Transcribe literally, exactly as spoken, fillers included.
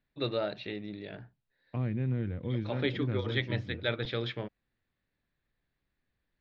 Bu da daha şey değil ya. Aynen öyle. O yüzden Kafayı çok biraz daha yoracak çekici. mesleklerde çalışmam.